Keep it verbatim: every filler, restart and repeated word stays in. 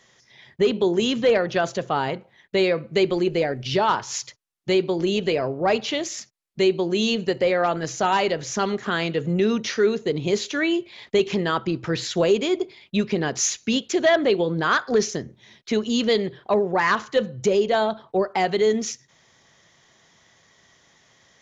They believe they are justified. They are, they believe they are just. They believe they are righteous. They believe that they are on the side of some kind of new truth in history. They cannot be persuaded. You cannot speak to them. They will not listen to even a raft of data or evidence.